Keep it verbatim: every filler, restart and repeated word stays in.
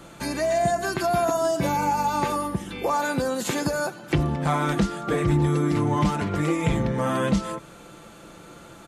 Hi, baby, do you wanna be mine?